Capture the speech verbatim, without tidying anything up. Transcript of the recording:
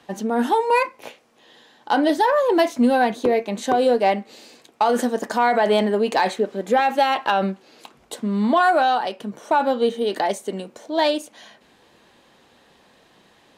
And some more homework. Um, there's not really much new around here I can show you. Again, all the stuff with the car, by the end of the week I should be able to drive that. Um, tomorrow I can probably show you guys the new place.